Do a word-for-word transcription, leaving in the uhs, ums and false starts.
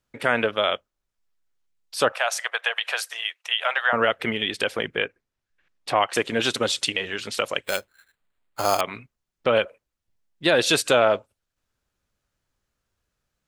kind of uh sarcastic a bit there because the the underground rap community is definitely a bit toxic. You know, just a bunch of teenagers and stuff like that. Um, but yeah, it's just uh